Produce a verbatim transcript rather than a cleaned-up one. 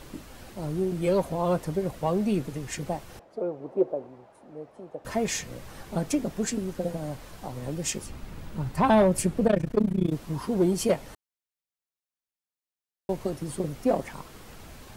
啊，因为炎黄啊，特别是黄帝的这个时代，作为武帝本纪的开始，啊，这个不是一个偶然的事情，啊，它是不但是根据古书文献，课题做的调查。